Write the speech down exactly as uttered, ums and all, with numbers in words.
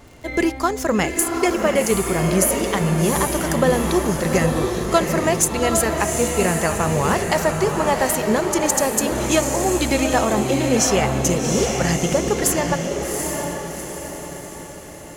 Beri Convermax, daripada jadi kurang gizi, anemia, atau kekebalan tubuh terganggu. Convermax dengan zat aktif pirantel pamuat efektif mengatasi enam jenis cacing yang umum diderita orang Indonesia. Jadi, perhatikan kebersihan makanan.